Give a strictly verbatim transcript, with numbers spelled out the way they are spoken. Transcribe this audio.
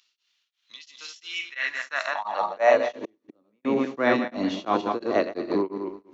Mister C then sat on the bench with a male friend and shouted at the group.